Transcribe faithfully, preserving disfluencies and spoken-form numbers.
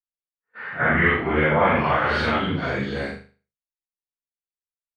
Hän vilkuilee vain arkasena ympärille.